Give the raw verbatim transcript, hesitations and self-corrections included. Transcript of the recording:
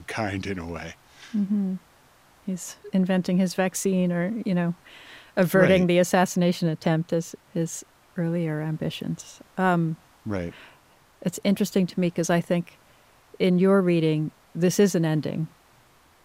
kind in a way. Mm-hmm. He's inventing his vaccine, or, you know, averting right. the assassination attempt as his earlier ambitions. Um, right. It's interesting to me because I think in your reading, this is an ending.